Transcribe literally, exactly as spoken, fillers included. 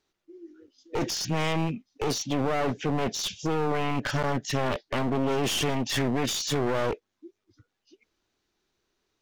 Its name is derived from its fluorine content and relation to rich to white.